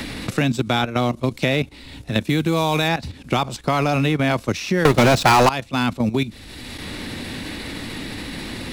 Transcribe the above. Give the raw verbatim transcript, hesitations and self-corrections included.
friends about it, okay? And if you do all that, drop us a card, let an email for sure, because that's our lifeline from week